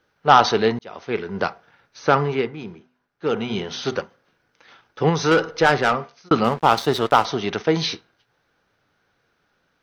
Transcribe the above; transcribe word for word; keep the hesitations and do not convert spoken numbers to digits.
纳税人缴费人的商业秘密、个人隐私等，同时加强智能化税收大数据的分析。